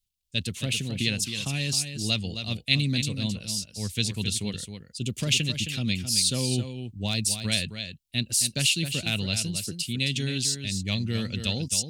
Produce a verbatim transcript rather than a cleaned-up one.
that depression, that depression will be at its be highest, highest level, level of any of mental, any mental illness, illness or physical, or physical disorder. disorder. So depression, so depression is becoming, becoming so, so widespread, widespread, and especially, and especially for adolescents, for, adolescents, for teenagers, for teenagers and younger, younger adults, adults